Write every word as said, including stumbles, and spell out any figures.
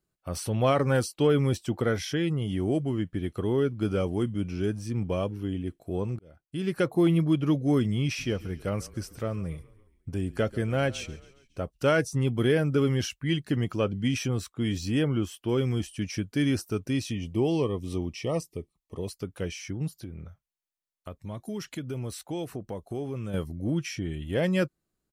а суммарная стоимость украшений и обуви перекроет годовой бюджет Зимбабве или Конго, или какой-нибудь другой нищей африканской страны. Да и как иначе? Топтать небрендовыми шпильками кладбищенскую землю стоимостью четыреста тысяч долларов за участок просто кощунственно. От макушки до мысков, упакованная в Гуччи, я не от...